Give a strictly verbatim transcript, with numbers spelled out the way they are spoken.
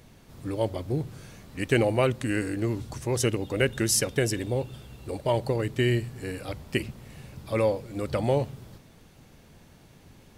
Laurent Gbagbo, il était normal que nous, force est de reconnaître que certains éléments n'ont pas encore été euh, actés. Alors, notamment,